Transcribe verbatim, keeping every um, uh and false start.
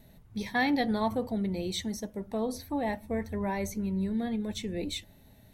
Behind a novel combination is a purposeful effort arising in human motivation.